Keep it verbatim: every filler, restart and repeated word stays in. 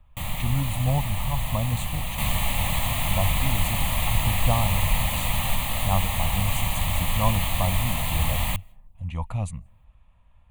removes more than half my misfortune, and I feel as if I could die in peace, now that my innocence is acknowledged by you, dear lady, and your cousin.